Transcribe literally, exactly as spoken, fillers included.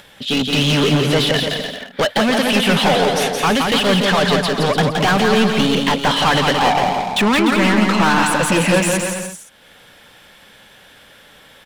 Do, do you envision? Whatever the future holds, artificial intelligence will undoubtedly be at the heart of it all. Join Graham Class as he hosts